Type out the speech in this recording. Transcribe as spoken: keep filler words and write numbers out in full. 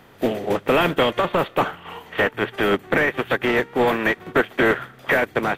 kuuluu, että lämpö on tasasta, se pystyy reissussakin, kun on, niin pystyy käyttämään